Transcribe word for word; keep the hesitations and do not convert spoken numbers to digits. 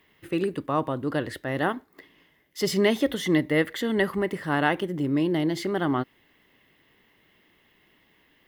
Φίλοι του Πάω Παντού, καλησπέρα. Σε συνέχεια των συνεντεύξεων έχουμε τη χαρά και την τιμή να είναι σήμερα μαζί